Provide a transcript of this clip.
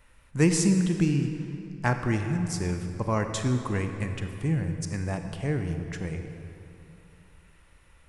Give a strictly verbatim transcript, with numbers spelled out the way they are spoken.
They seem to be apprehensive of our too great interference in that carrying trade.